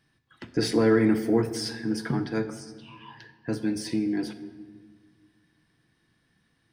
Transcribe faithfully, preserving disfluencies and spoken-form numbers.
This layering of fourths in this context has been seen as